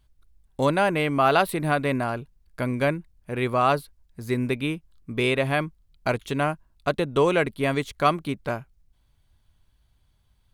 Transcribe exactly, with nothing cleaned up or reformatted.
ਉਨ੍ਹਾਂ ਨੇ ਮਾਲਾ ਸਿਨਹਾ ਦੇ ਨਾਲ ਕੰਗਨ, ਰਿਵਾਜ਼, ਜ਼ਿੰਦਗੀ, ਬੇਰਹਿਮ, ਅਰਚਨਾ ਅਤੇ ਦੋ ਲੜਕੀਆਂ ਵਿੱਚ ਕੰਮ ਕੀਤਾ।